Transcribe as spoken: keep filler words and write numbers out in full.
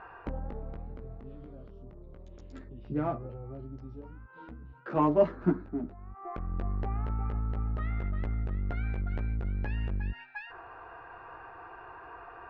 Ya beraber gideceğim. Kahva.